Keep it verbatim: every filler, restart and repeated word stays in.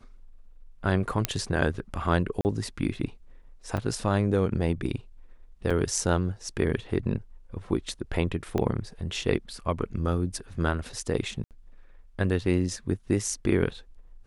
I am conscious now that behind all this beauty, satisfying though it may be, there is some spirit hidden, of which the painted forms and shapes are but modes of manifestation, and it is with this spirit